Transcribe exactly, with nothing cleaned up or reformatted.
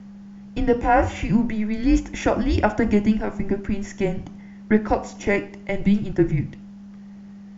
In the past, she would be released shortly after getting her fingerprints scanned, records checked, and being interviewed.